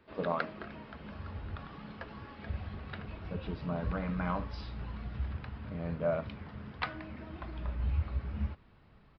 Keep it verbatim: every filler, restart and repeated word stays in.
put on, such as my RAM mounts and uh,